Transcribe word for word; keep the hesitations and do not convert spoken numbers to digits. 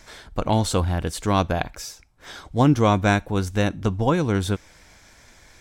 but also had its drawbacks. One drawback was that the boilers of